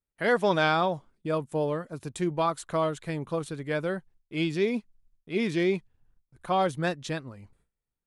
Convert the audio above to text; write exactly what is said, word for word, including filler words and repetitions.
"Careful now," yelled Fuller as the two boxcars came closer together. "Easy, easy." The cars met gently.